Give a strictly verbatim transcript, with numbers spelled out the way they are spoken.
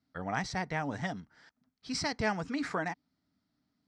or when I sat down with him, he sat down with me for an hour.